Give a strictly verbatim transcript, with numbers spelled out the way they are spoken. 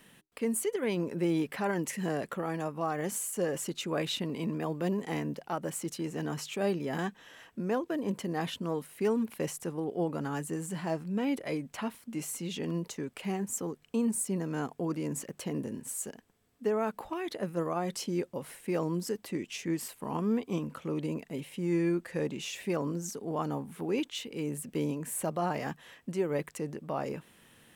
Considering the current uh, coronavirus uh, situation in Melbourne and other cities in Australia, Melbourne International Film Festival organisers have made a tough decision to cancel in-cinema audience attendance. There are quite a variety of films to choose from, including a few Kurdish films, one of which is being Sabaya, directed by